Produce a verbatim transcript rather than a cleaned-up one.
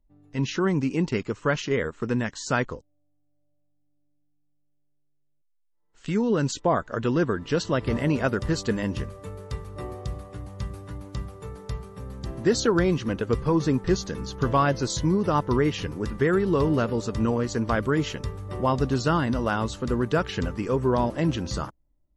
ensuring the intake of fresh air for the next cycle. Fuel and spark are delivered just like in any other piston engine. This arrangement of opposing pistons provides a smooth operation with very low levels of noise and vibration, while the design allows for the reduction of the overall engine size.